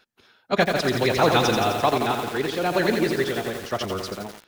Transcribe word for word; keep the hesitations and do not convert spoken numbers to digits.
Okay, that's reasonable. Yeah, Tyler Johnson, uh, probably not the greatest showdown player. Maybe he is a great showdown player. Construction works, but I don't